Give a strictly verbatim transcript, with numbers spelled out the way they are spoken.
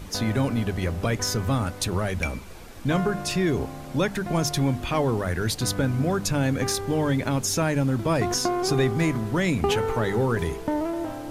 so you don't need to be a bike savant to ride them. Number two, Lectric wants to empower riders to spend more time exploring outside on their bikes, so they've made range a priority.